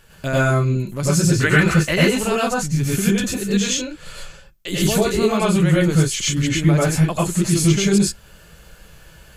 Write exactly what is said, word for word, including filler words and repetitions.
Ähm, was, was ist das? Dragon Quest elf oder was? Diese Definitive Edition? Ich, ich wollte immer mal so ein Dragon Quest Spiel spielen, weil es halt auch wirklich so ein schönes